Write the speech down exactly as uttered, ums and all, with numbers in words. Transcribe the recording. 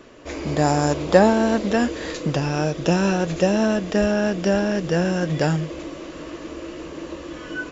Да да да да да да да да да да